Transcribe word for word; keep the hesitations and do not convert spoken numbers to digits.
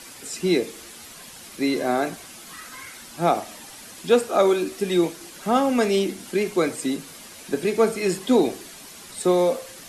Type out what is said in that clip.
It's here. Three and half. Just I will tell you how many frequency. The frequency is two. So